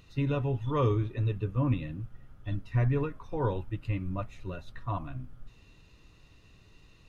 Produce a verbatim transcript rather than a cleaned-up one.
Sea levels rose in the Devonian, and tabulate corals became much less common.